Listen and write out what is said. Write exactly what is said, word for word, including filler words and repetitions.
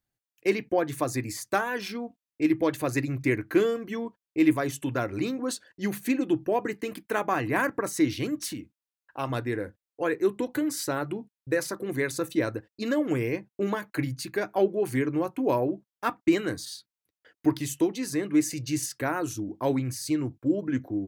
Ele pode fazer estágio, ele pode fazer intercâmbio, ele vai estudar línguas e o filho do pobre tem que trabalhar para ser gente? Ah, Madeira, olha, eu tô cansado dessa conversa fiada. E não é uma crítica ao governo atual apenas. Porque estou dizendo, esse descaso ao ensino público,